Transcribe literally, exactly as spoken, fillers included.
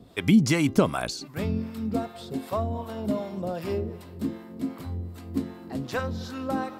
B J Thomas. Raindrops are falling on my head, and just like